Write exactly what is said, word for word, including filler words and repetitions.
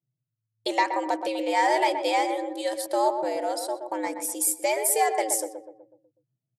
y la compatibilidad de la idea de un Dios todopoderoso con la existencia del